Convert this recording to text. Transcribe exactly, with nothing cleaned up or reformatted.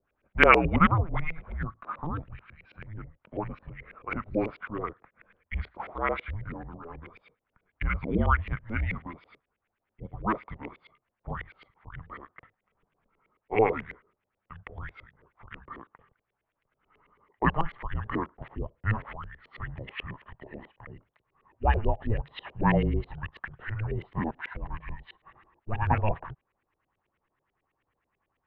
Now, whatever wave you're currently facing, and honestly, I have lost track, is crashing down around us. It has already hit many of us, while the rest of us brace for impact. I am bracing for impact. I brace for impact before every single shift at the hospital. My workload swells amidst continual staff shortages, whether or not